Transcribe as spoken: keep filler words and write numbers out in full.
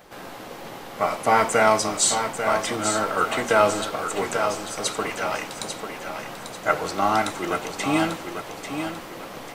by five thousands, by two hundred, or two thousands, by four thousands. That's pretty tight. That's pretty tight. That was nine. If we look at ten, if we look at ten.